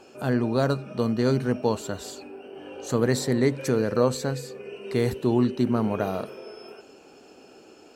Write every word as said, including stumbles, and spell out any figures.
al lugar donde hoy reposas, sobre ese lecho de rosas que es tu última morada.